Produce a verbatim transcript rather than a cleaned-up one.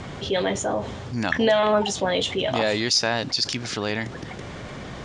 Heal myself. No. No, I'm just one H P off. Yeah, you're sad. Just keep it for later.